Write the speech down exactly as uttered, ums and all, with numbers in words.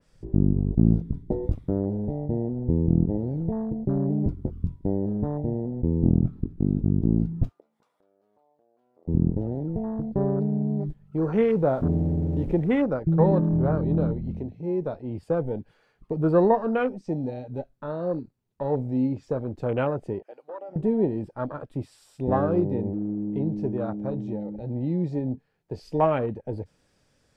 You'll hear that, you can hear that chord throughout, you know, you can hear that E seven, but there's a lot of notes in there that aren't of the E seven tonality. And what I'm doing is I'm actually sliding into the arpeggio and using the slide as a